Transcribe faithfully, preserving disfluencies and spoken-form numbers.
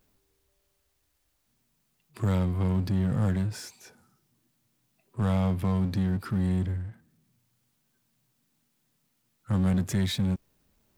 Bravo, dear artist. Bravo, dear creator. Our meditation is